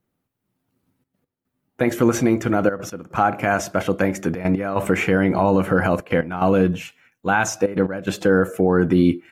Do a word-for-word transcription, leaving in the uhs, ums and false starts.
Thanks for listening to another episode of the podcast. Special thanks to Danielle for sharing all of her healthcare knowledge. Last day to register for the